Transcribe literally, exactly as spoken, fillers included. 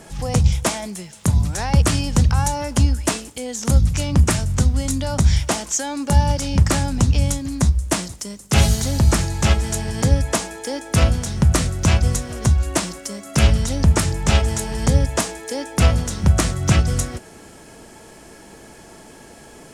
And before I even argue, he is looking out the window at somebody coming in.